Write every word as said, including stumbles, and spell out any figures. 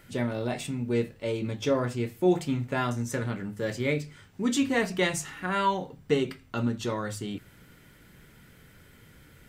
general election with a majority of fourteen thousand seven hundred thirty-eight. Would you care to guess how big a majority?